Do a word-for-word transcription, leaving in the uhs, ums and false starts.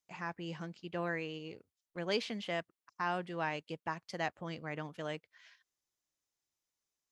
happy, hunky-dory relationship, how do I get back to that point where I don't feel like